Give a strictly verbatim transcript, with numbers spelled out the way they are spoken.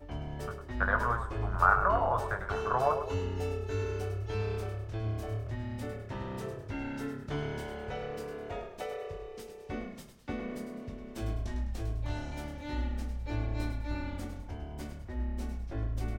¿El cerebro es humano o sería un robot?